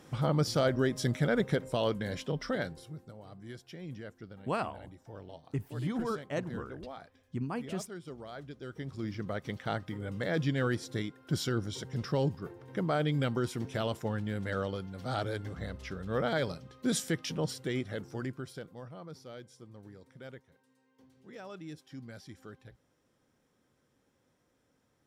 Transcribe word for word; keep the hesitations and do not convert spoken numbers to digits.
Homicide rates in Connecticut followed national trends with no obvious change after the nineteen ninety-four well, law. If you were Edward, you might the just... The authors arrived at their conclusion by concocting an imaginary state to serve as a control group, combining numbers from California, Maryland, Nevada, New Hampshire, and Rhode Island. This fictional state had forty percent more homicides than the real Connecticut. Reality is too messy for a tech.